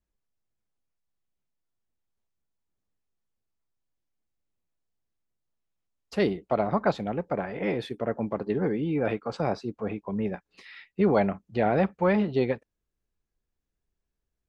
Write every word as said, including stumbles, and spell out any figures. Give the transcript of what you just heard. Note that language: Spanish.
Sí, paradas ocasionales para eso y para compartir bebidas y cosas así, pues, y comida. Y bueno, ya después llega,